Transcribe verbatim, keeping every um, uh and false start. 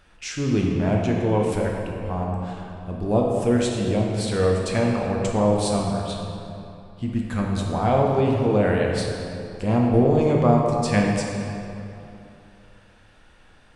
truly magical effect upon a bloodthirsty youngster of ten or twelve summers. He becomes wildly hilarious, gamboling about the tent,